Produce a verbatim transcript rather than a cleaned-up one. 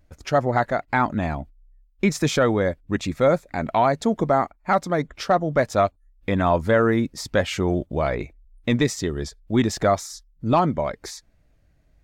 Travel Hacker out now. It's the show where Richie Firth and I talk about how to make travel better in our very special way. In this series, we discuss Lime bikes.